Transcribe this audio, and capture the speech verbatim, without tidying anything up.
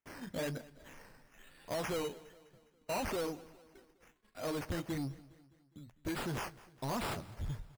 And also, also, I was thinking, this is awesome.